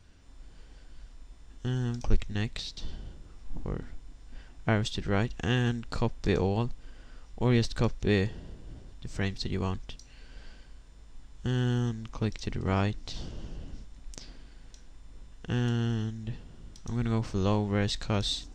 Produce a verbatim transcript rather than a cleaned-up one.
and click next, or arrows to the right, and copy all, or just copy the frames that you want, and click to the right, and I'm gonna go for low res cause